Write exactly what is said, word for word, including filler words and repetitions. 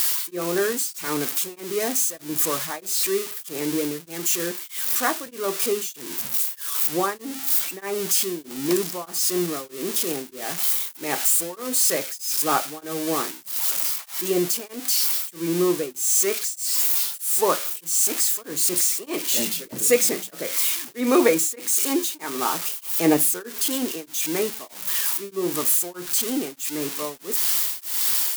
The owners, Town of Candia, seventy-four High Street, Candia, New Hampshire. Property location, one nineteen New Boston Road in Candia, map four oh six, lot one oh one. The intent to remove a six-foot, six-foot or six-inch? Inch. Six-inch, okay. Remove a six-inch hemlock and a thirteen-inch maple. Remove a fourteen-inch maple with